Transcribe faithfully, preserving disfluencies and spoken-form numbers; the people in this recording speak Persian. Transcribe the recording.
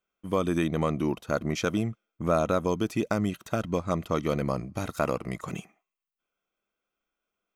والدینمان دورتر می شویم و روابطی عمیق‌تر با همتایانمان برقرار می کنیم.